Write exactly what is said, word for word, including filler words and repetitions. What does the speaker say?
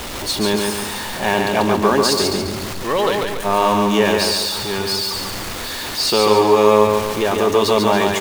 Smith and Elmer Bernstein. Really? Um, yes, yes. So, uh, yeah, those are my